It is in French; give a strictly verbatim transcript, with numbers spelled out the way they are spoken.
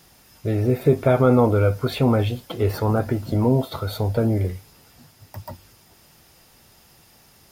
Les effets permanents de la potion magique et son appétit monstre sont annulés.